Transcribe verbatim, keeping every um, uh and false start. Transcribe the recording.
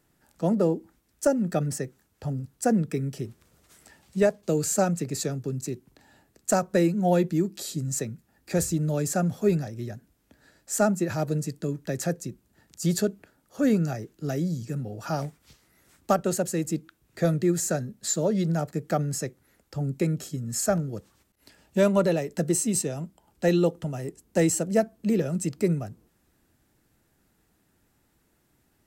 講到真禁食同真敬虔，一到三節嘅上半節責備外表虔誠卻是內心虛偽嘅人，三節下半節到第七節指出虛偽禮儀嘅無效，八到十四節強調神所悅納嘅禁食同敬虔生活。讓我哋嚟特別思想第六同埋第十一呢兩節經文。